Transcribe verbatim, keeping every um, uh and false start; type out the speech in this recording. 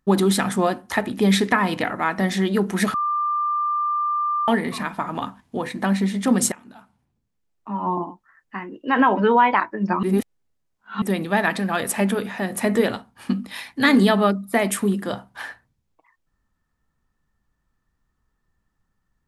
我就想说它比电视大一点儿吧，但是又不是很双人沙发嘛，我是当时是这么想的。哦，啊，那那我是歪打正着。对你歪打正着也猜对，还猜对了。那你要不要再出一个？